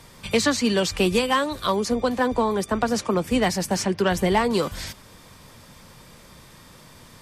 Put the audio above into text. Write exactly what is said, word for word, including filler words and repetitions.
Eso sí, los que llegan aún se encuentran con estampas desconocidas a estas alturas del año.